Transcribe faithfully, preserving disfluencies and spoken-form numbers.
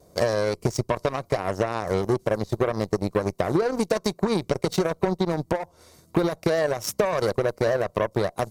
eh, che si portano a casa eh, dei premi sicuramente di qualità. Li ho invitati qui perché ci raccontino un po' quella che è la storia, quella che è la propria